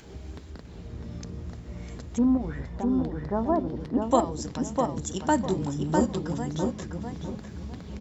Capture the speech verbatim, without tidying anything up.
Ты можешь, ты можешь говорить, и паузу поставить, и подумать, и поговорить.